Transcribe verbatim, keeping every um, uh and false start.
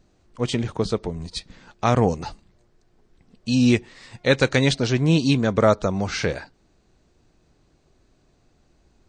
Очень легко запомнить. Аарон. И это, конечно же, не имя брата Моше.